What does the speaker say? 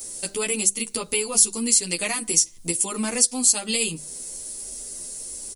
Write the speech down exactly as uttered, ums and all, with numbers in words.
actuar en estricto apego a su condición de garantes, de forma responsable e